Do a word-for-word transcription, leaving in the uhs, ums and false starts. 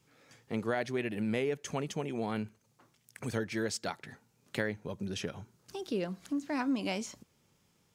and graduated in May of twenty twenty-one with her Juris Doctor. Carrie, welcome to the show. Thank you. Thanks for having me, guys.